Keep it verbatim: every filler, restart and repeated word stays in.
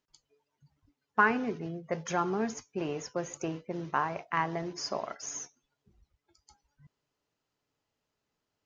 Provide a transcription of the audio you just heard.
Finally, the drummer's place was taken by Alan Source.